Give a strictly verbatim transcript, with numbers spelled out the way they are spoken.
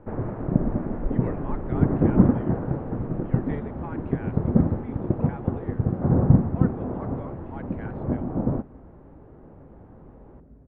You are Locked On Cavaliers, your daily podcast on the Cleveland Cavaliers, part of the Locked On Podcast Network.